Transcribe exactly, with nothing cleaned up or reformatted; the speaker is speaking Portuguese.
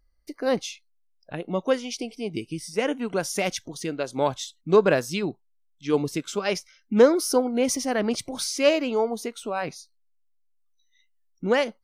Ficante. Uma coisa a gente tem que entender, que esse zero vírgula sete por cento das mortes no Brasil de homossexuais não são necessariamente por serem homossexuais. Não é